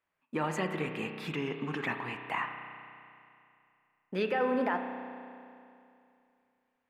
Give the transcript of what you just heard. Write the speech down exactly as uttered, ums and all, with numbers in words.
여자들에게 길을 물으라고 했다. 네가 운이 나...